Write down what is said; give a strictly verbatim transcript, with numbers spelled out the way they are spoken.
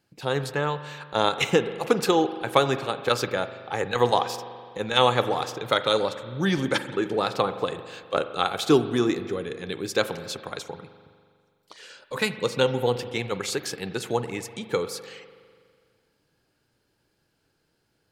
times now. Uh, and up until I finally taught Jessica, I had never lost. And now I have lost. In fact, I lost really badly the last time I played. But uh, I've still really enjoyed it, and it was definitely a surprise for me. Okay, let's now move on to game number six, and this one is Ecos.